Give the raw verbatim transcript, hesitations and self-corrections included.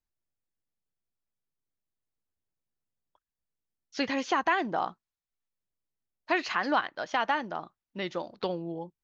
所以它是下蛋的，它是产卵的、下蛋的那种动物。